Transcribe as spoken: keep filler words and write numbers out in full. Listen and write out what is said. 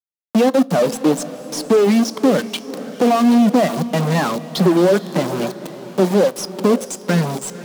The old house is Spurrier's Court, belonging then and now to the Ward family, of which its friends